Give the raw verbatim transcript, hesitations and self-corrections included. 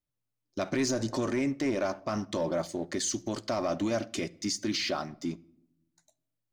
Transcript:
La presa di corrente era a pantografo che supportava due archetti striscianti.